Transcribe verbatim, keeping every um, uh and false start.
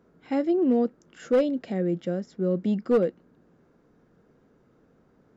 Having more train carriages will be good.